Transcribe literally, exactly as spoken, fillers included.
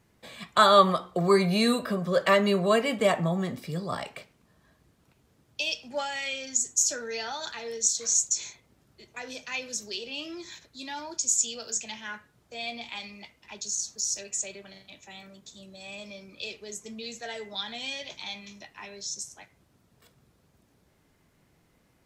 Um, were you complete? I mean, what did that moment feel like? It was surreal. I was just, I, I was waiting, you know, to see what was going to happen. And I just was so excited when it finally came in, and it was the news that I wanted. And I was just like,